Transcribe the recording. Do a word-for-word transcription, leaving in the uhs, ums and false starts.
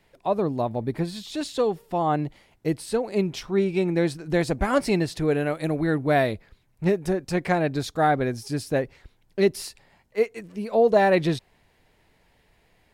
other level because it's just so fun. It's so intriguing. There's there's a bounciness to it in a, in a weird way. To to kind of describe it, it's just that it's it, it, the old adage is